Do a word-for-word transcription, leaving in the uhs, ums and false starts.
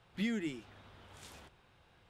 beauty.